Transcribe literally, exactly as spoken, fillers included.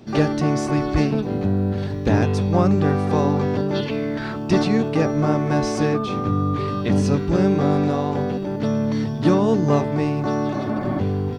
Getting sleepy, that's wonderful. Did you get my message? It's subliminal. You'll love me